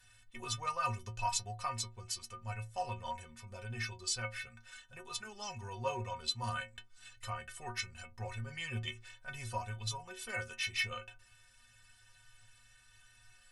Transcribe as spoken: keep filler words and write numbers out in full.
He was well out of the possible consequences that might have fallen on him from that initial deception, and it was no longer a load on his mind. Kind fortune had brought him immunity, and he thought it was only fair that she should.